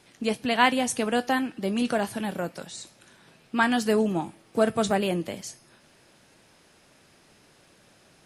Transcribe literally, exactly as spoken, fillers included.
Diez plegarias que brotan de mil corazones rotos. Manos de humo, cuerpos valientes.